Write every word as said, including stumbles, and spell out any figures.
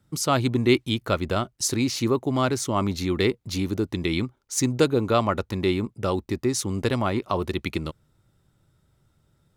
സാഹിബിന്റെ ഈ കവിത ശ്രീ ശിവകുമാര സ്വാമിജിയുടെ ജീവിതത്തിന്റെയും സിദ്ധഗംഗാ മഠത്തിന്റെയും ദൗത്യത്തെ സുന്ദരമായി അവതരിപ്പിക്കുന്നു.